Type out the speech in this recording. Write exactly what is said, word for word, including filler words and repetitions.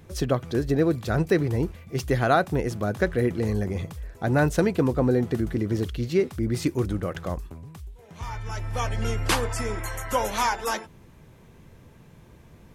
से डॉक्टर्स जिन्हें वो जानते भी नहीं इश्तिहारात में इस बात का क्रेडिट लेने लगे हैं। अदनान समी के मुकम्मल इंटरव्यू के लिए विजिट कीजिए B B C Urdu dot com.